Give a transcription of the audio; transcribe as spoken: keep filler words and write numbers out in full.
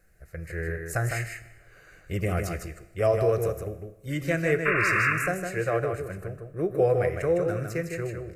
百分之三十。一定要记住，要多走路，一天内步行三十到六十分钟。如果每周能坚持五